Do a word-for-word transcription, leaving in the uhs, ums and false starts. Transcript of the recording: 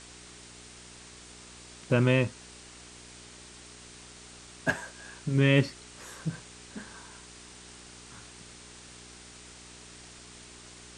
تمام. ماشي.